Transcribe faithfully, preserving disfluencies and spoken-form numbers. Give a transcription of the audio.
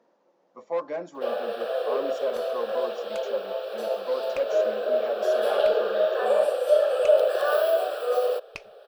Before guns were invented, armies had to throw bullets at each other, and if the bullet touched you, you had to sit out until they had flown.